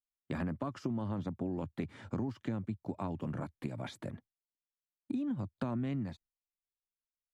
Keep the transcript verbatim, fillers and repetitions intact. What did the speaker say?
ja hänen paksu mahansa pullotti ruskean pikkuauton rattia vasten. Inhottaa mennä.